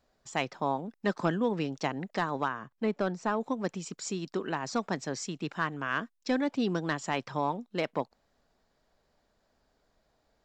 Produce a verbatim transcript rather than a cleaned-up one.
สายท้องนครหลวงเวียงจันทน์กล่าวว่าในตอนเช้าของวันที่สิบสี่ตุลาคมสองพันยี่สิบสี่ที่ผ่านมาเจ้าหน้าที่เมืองนาสายท้องและปก